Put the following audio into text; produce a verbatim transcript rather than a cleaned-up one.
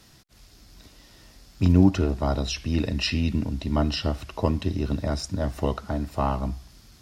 Minute war das Spiel entschieden und die Mannschaft konnte ihren ersten Erfolg einfahren.